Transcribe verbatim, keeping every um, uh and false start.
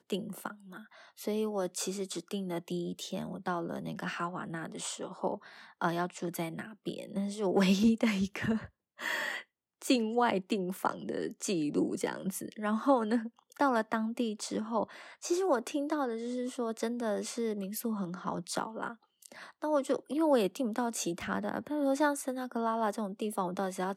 订房嘛，所以我其实只订了第一天，我到了那个哈瓦那的时候，呃，要住在哪边，那是我唯一的一个境外订房的记录这样子。然后呢，到了当地之后，其实我听到的就是说，真的是民宿很好找啦。那我就因为我也订不到其他的，比如说像圣塔克拉拉这种地方，我到底是要